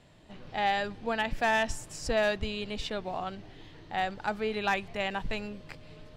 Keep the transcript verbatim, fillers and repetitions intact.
Uh, when I first saw the initial one, um, I really liked it, and I think